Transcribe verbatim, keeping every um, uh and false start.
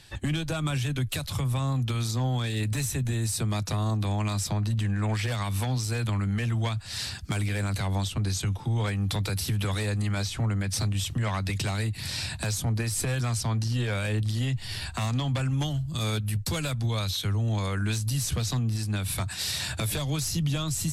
Une dame âgée de quatre-vingt-deux ans est décédée ce matin dans l'incendie d'une longère à Vanzay dans le Mélois. Malgré l'intervention des secours et une tentative de réanimation, le médecin du S M U R a déclaré son décès. L'incendie est lié à un emballement du poêle à bois selon le S D I S soixante-dix-neuf. Faire aussi bien